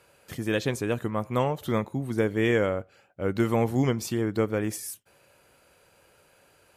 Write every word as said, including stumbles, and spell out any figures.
maîtriser la chaîne, c'est-à-dire que maintenant, tout d'un coup, vous avez euh, euh, devant vous, même s'ils doivent aller